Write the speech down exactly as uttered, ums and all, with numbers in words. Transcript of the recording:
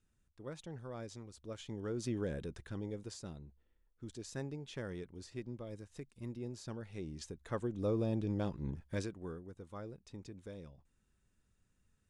The western horizon was blushing rosy red at the coming of the sun, whose descending chariot was hidden by the thick Indian summer haze that covered lowland and mountain, as it were, with a violet-tinted veil.